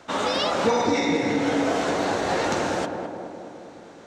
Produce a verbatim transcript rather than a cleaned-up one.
ยกที่